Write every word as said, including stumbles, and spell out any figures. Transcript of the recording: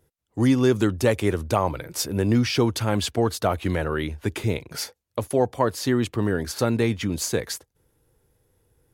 Relive their decade of dominance in the new Showtime sports documentary, The Kings, a four-part series premiering Sunday, June sixth.